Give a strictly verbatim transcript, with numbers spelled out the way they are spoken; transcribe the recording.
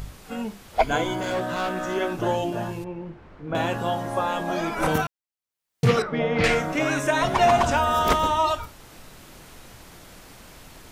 ในแนวทางเที่ยงตรงแม้ท้องฟ้ามืดลงโปรดปีที่แสงเดชา